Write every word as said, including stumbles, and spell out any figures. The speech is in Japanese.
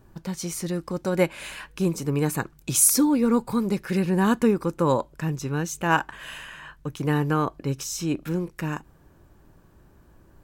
お立ちすることで現地の皆さん一層喜んでくれるなということを感じました。沖縄の歴史文化